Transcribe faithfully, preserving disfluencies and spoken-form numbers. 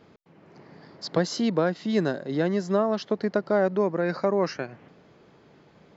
спасибо афина я не знала что ты такая добрая и хорошая